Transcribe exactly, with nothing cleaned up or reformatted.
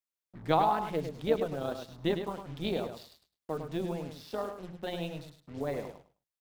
God has given us different gifts for doing certain things well.